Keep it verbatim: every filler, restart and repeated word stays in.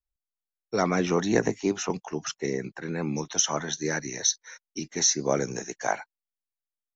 La majoria d'equips són clubs que entrenen moltes hores diàries i que s'hi volen dedicar.